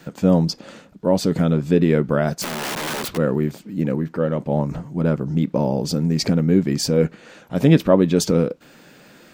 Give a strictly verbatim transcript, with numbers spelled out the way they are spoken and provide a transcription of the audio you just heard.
films. We're also kind of video brats, where we've, you know, we've grown up on whatever, Meatballs and these kind of movies. So I think it's probably just a,